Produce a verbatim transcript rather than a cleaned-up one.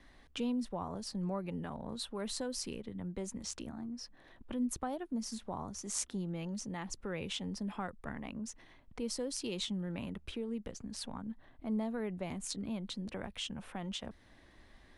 James Wallace and Morgan Knowles were associated in business dealings, but in spite of Missus Wallace's schemings and aspirations and heartburnings, the association remained a purely business one and never advanced an inch in the direction of friendship.